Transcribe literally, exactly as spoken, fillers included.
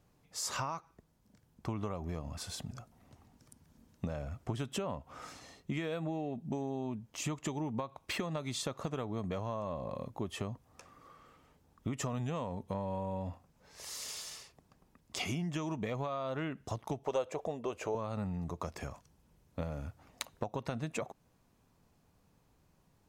싹 돌더라고요. 왔었습니다. 네, 보셨죠? 이게 뭐, 뭐, 지역적으로 막 피어나기 시작하더라고요. 매화꽃이요. 그리고 저는요, 어, 개인적으로 매화를 벚꽃보다 조금 더 좋아하는 것 같아요. 네, 벚꽃한테 조금